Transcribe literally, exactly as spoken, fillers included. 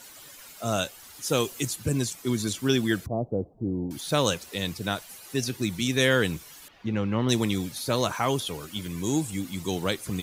Uh, so it's been this, it was this really weird process to sell it and to not physically be there. And, you know, normally when you sell a house or even move, you, you go right from the